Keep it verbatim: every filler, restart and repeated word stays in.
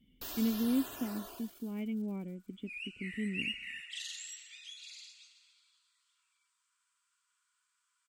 In a voice soft as sliding water, the gypsy continued.